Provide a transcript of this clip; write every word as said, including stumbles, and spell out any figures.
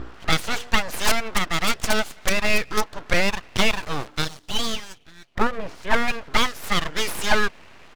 La suspensión de derechos per occuper cargo, el día, comisión del servicio